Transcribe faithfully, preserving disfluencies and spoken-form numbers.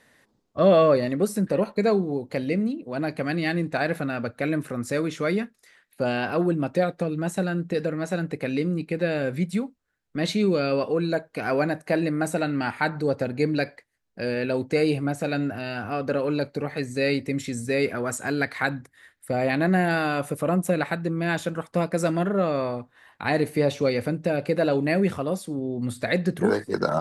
اه اه يعني بص، انت روح كده وكلمني، وانا كمان يعني انت عارف انا بتكلم فرنساوي شوية. فاول ما تعطل مثلا تقدر مثلا تكلمني كده فيديو، ماشي، و- واقول لك، او انا اتكلم مثلا مع حد واترجم لك. آه، لو تايه مثلا، آه، اقدر اقول لك تروح ازاي، تمشي ازاي، او اسال لك حد. فيعني انا في فرنسا لحد ما، عشان رحتها كذا مرة، عارف فيها شوية. فانت كده لو ناوي خلاص ومستعد كده تروح، كده